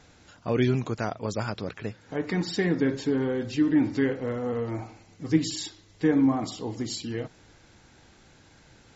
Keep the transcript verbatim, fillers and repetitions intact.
اوریدونکو ته وضاحت ورکړي. I can say that uh, during the uh, these ten months of this year